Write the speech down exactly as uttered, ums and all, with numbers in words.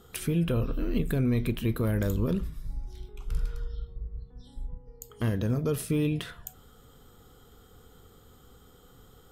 filter, you can make it required as well. Add another field.